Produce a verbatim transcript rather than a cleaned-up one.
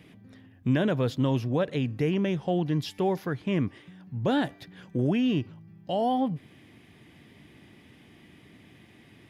None of us knows what a day may hold in store for him, but we all